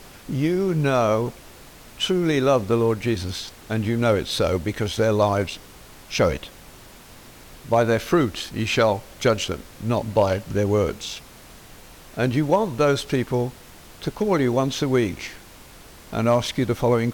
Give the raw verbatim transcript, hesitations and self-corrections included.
you know, truly love the Lord Jesus, and you know it's so because their lives show it. By their fruit ye shall judge them, not by their words. And you want those people to call you once a week and ask you the following